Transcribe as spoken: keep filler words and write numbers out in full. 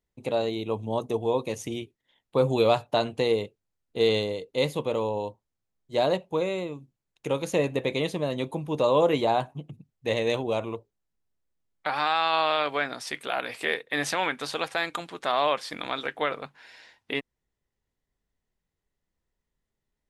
Minecraft y los mods de juego que sí, pues jugué bastante eh, eso, pero ya después creo que se, desde pequeño se me dañó el computador y ya dejé de jugarlo. Ah, bueno, sí, claro, es que en ese momento solo estaba en computador, si no mal recuerdo.